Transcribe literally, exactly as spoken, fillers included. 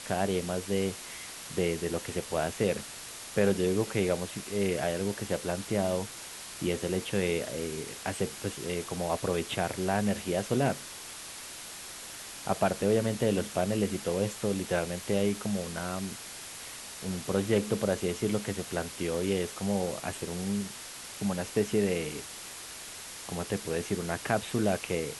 buscaremas de, de, de lo que se puede hacer. Pero yo digo que, digamos, eh, hay algo que se ha planteado y es el hecho de eh, hacer, pues, eh, como aprovechar la energía solar. Aparte, obviamente, de los paneles y todo esto, literalmente hay como una, un proyecto, por así decirlo, que se planteó y es como hacer un, como una especie de, ¿cómo te puedo decir? Una cápsula que